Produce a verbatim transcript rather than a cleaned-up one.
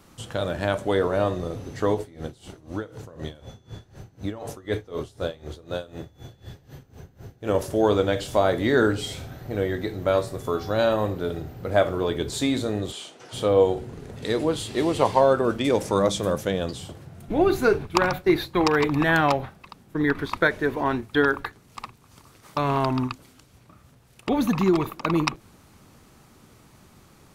it's kind of halfway around the, the trophy and it's ripped from you, you don't forget those things. And then, you know, for the next five years, you know, you're getting bounced in the first round, and but having really good seasons. So it was it was a hard ordeal for us and our fans. What was the draft day story now, from your perspective, on Dirk? Um, what was the deal with? I mean,